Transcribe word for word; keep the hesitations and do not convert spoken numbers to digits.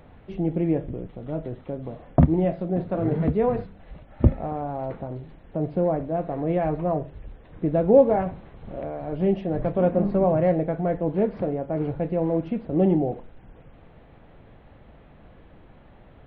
не приветствуется, да, то есть как бы мне с одной стороны хотелось а, там танцевать, да, там, и я знал педагога, а, женщина, которая танцевала реально как Майкл Джексон, я также хотел научиться, но не мог.